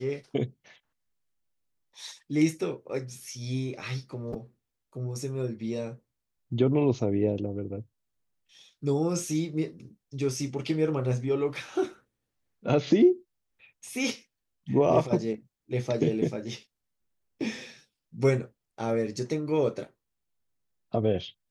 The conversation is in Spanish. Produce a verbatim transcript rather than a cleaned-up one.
¿Qué? Listo. Ay, sí, ay, cómo, cómo se me olvida. Yo no lo sabía, la verdad. No, sí, mi- yo sí, porque mi hermana es bióloga. ¿Ah, sí? Sí, le Wow. fallé, le fallé, le fallé. Bueno, a ver, yo tengo otra. A ver.